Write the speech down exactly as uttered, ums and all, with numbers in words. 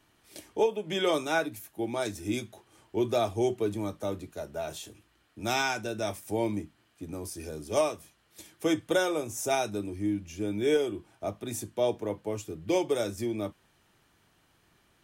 Ou do bilionário que ficou mais rico, ou da roupa de uma tal de Kardashian. Nada da fome que não se resolve. Foi pré-lançada no Rio de Janeiro a principal proposta do Brasil na